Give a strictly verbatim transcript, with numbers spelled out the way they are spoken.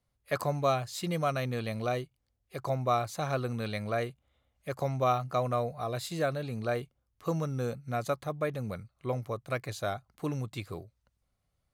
एखमबा सिनेमा नायनो लेंलाय, एखमबा साहा लोंनो लेंलाय, एखमबा गावनाव आलासि जानो लिंलाय फोमोननो नाजाथाबबायदोंमोन लंफत राकेशआ फुलमुतिखौ।